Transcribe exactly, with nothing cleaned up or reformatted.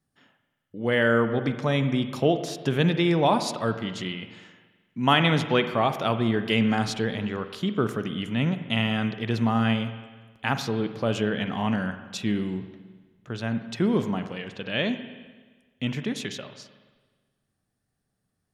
where we'll be playing the Cult Divinity Lost R P G. My name is Blake Croft. I'll be your game master and your keeper for the evening, and it is my absolute pleasure and honor to present two of my players today. Introduce yourselves.